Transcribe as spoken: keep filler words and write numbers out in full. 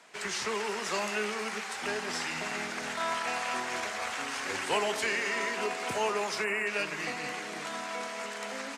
Quelque chose en nous de Tennessee, cette volonté de prolonger la nuit.